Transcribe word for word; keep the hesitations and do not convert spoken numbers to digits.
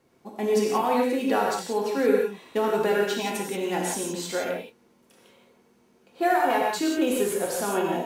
and using all your feed dogs to pull through, you'll have a better chance of getting that seam straight. Here I have two pieces of sewing